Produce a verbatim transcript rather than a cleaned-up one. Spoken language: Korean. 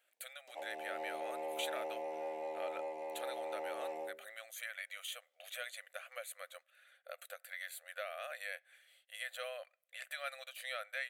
듣는 분들에 비하면 혹시라도 아, 전화가 온다면 박명수의 라디오쇼 무지하게 재밌다 한 말씀만 좀 아, 부탁드리겠습니다. 예, 이게 저 일 등 하는 것도 중요한데